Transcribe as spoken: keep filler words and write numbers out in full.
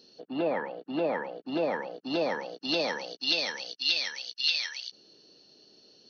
Laurel, Laurel, Laurel, Laurel, Laurel, Laurel, Laurel, Laurel.